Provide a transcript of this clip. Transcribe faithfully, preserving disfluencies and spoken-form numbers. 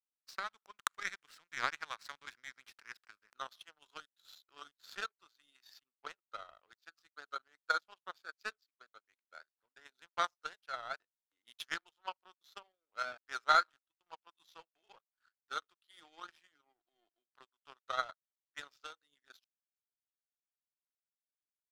Quanto que foi a redução de área em relação a dois mil e vinte e três, presidente? Nós tínhamos oitocentos e cinquenta mil hectares, fomos para setecentos e cinquenta mil hectares. Então, reduzimos bastante a área e tivemos uma produção, é, apesar de tudo, uma produção boa. Tanto que hoje o, o, o produtor está pensando em investir.